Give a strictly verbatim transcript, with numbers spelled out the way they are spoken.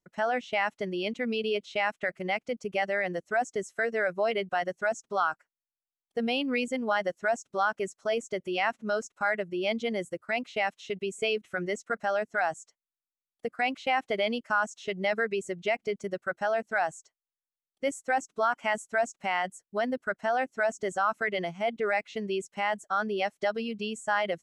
propeller shaft and the intermediate shaft are connected together and the thrust is further avoided by the thrust block. The main reason why the thrust block is placed at the aftmost part of the engine is the crankshaft should be saved from this propeller thrust. The crankshaft at any cost should never be subjected to the propeller thrust. This thrust block has thrust pads. When the propeller thrust is offered in a head direction, these pads, on the F W D side of